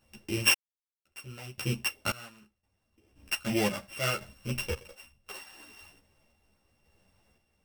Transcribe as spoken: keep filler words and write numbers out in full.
is to make it um, water. So it's